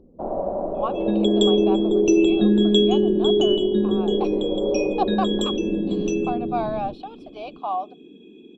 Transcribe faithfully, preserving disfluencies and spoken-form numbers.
Well, I'm going to kick the mic back over to you for yet another uh, part of our uh, show today called